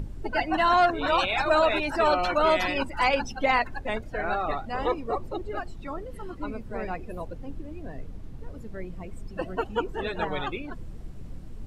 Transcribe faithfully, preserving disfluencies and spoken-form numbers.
No, not yeah, twelve years old, twelve years age gap. Thanks very oh. much. No, Rob, would you like to join us on the I'm afraid I cannot, but thank you anyway. That was a very hasty refusal. You don't know when it is.